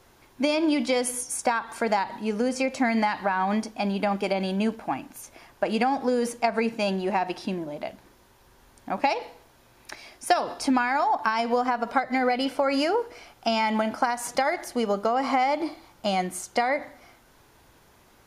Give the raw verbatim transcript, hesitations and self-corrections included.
Then you just stop for that. You lose your turn that round and you don't get any new points. But you don't lose everything you have accumulated. Okay? So tomorrow I will have a partner ready for you, and when class starts we will go ahead and start